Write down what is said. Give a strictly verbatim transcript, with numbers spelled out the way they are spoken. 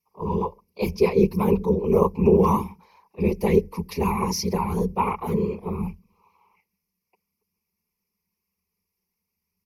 og at jeg ikke var en god nok mor, øh, der ikke kunne klare sit eget barn. Og